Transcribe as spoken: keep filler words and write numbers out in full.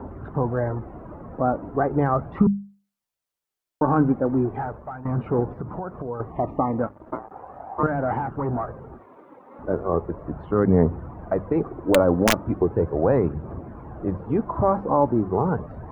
program, but right now two four hundred that we have financial support for have signed up. We're at our halfway mark. That's oh, it's extraordinary. I think what I want people to take away is you cross all these lines.